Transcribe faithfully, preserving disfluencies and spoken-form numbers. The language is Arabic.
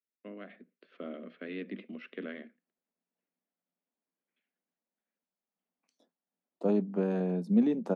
واحد ف... فهي دي المشكلة يعني. طيب آه، زميلي انت